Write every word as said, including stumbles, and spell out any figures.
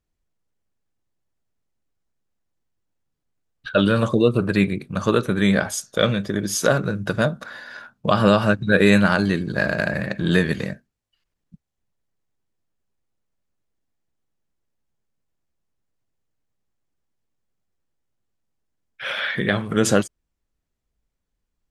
خلينا ناخدها تدريجي، ناخدها تدريجي احسن، فاهم؟ نبتدي بالسهل، انت فاهم، واحده واحده كده، ايه، نعلي ال- الليفل يعني. يا عم نسأل.